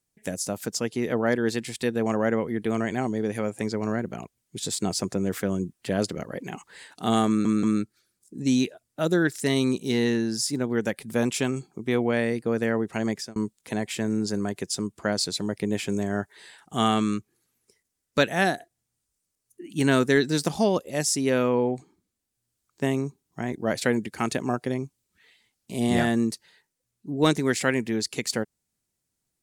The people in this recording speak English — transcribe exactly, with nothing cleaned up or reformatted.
that stuff. It's like a writer is interested. They want to write about what you're doing right now. Or maybe they have other things they want to write about. It's just not something they're feeling jazzed about right now. Um, the other thing is, you know, we're that convention would be a way. Go there. We probably make some connections and might get some press or some recognition there. Um, but, at, you know, there, there's the whole S E O thing, right? Right. Starting to do content marketing. And yeah. one thing we're starting to do is kickstart